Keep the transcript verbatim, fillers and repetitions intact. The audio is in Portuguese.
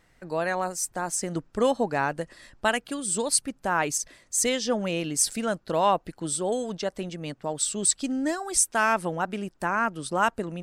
Agora ela está sendo prorrogada para que os hospitais, sejam eles filantrópicos ou de atendimento ao SUS, que não estavam habilitados lá pelo